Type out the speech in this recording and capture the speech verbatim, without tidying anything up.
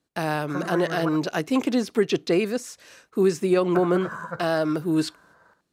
Um, and, and I think it is Bridget Davis, who is the young woman um, who is